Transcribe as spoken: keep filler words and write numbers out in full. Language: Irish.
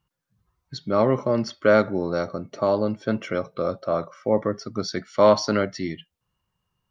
Is meabhrachán spreagúil é chun talamh fiontraíochta atá ag forbairt agus ag phas in ár dír.